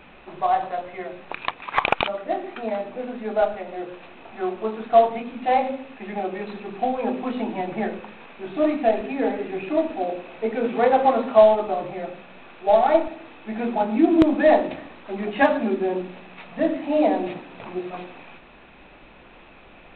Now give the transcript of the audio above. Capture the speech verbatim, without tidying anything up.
divided up here. So this hand, this is your left hand, your, your what's this called, Diki Te? Because you're going to be, this is your pulling or pushing hand here. Your Suri Te here is your short pull. It goes right up on his collarbone here. Why? Because when you move in, and your chest moves in, this hand,